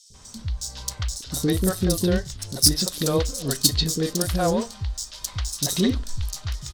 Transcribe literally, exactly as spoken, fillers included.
a paper filter, a piece of cloth or kitchen paper towel, a clip,